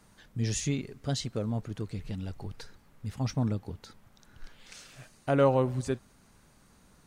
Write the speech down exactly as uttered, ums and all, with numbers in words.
Mais je suis principalement plutôt quelqu'un de la côte, mais franchement de la côte. Alors, vous êtes